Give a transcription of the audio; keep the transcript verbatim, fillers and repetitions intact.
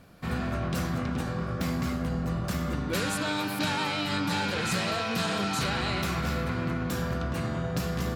Birds don't fly and others have no time.